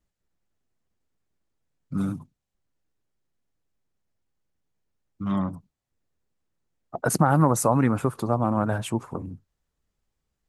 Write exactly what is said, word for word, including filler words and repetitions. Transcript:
مم. مم. اسمع عنه بس عمري ما شفته طبعا ولا هشوفه.